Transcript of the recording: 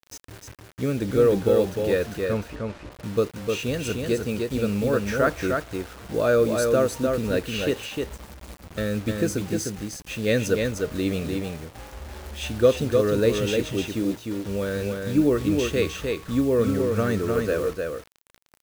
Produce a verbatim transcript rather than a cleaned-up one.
You and the girl both get comfy, but she ends up getting even more attractive while you start looking like shit. And because of this, she ends up leaving you. She got into a relationship with you when you were in shape, you were on your grind or whatever.